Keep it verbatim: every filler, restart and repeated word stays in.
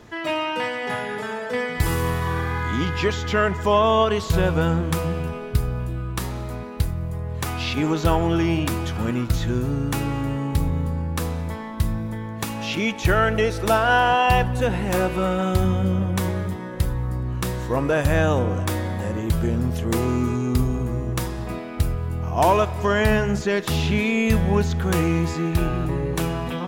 He just turned forty-seven. She was only twenty-two. She turned his life to heaven from the hell that he'd been through. All her friends said she was crazy.